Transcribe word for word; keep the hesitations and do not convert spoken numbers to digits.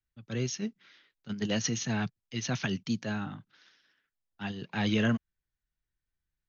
me parece, donde le hace esa, esa faltita al, a Gerard.